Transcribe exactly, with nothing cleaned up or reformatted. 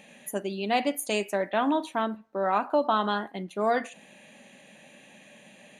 of the United States are Donald Trump, Barack Obama, and George